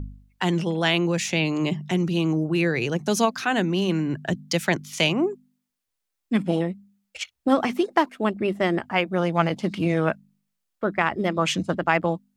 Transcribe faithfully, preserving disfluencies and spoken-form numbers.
and languishing and being weary. Like those all kind of mean a different thing. Mm-hmm. Well, I think that's one reason I really wanted to do Forgotten Emotions of the Bible,